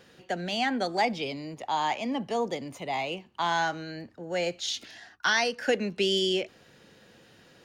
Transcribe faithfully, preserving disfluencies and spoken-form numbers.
the man, the legend, uh, in the building today, um, which I couldn't be